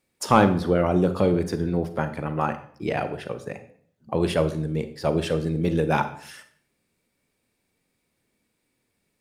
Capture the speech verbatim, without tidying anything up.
times where I look over to the North Bank and I'm like, yeah, I wish I was there. I wish I was in the mix. I wish I was in the middle of that.